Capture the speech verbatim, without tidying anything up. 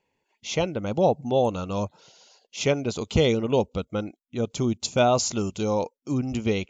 kände mig bra på morgonen och kändes okej okay under loppet, men jag tog ju tvärslut och jag undvek